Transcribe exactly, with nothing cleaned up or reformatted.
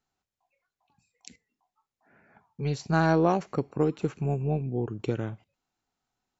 Мясная лавка против момо бургера.